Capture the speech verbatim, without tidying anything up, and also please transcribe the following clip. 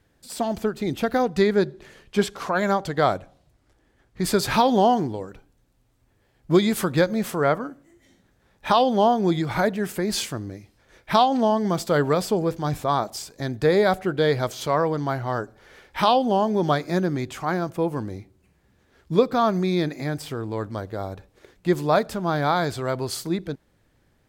Psalm thirteen, check out David just crying out to God. He says, how long, Lord? Will you forget me forever? How long will you hide your face from me? How long must I wrestle with my thoughts and day after day have sorrow in my heart? How long will my enemy triumph over me? Look on me and answer, Lord my God. Give light to my eyes, or I will sleep in